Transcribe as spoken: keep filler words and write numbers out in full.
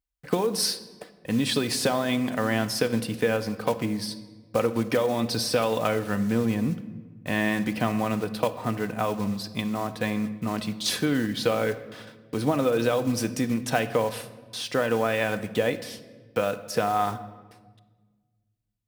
Records, initially selling around seventy thousand copies, but it would go on to sell over a million and become one of the top one hundred albums in nineteen ninety-two. So it was one of those albums that didn't take off straight away out of the gate, but uh,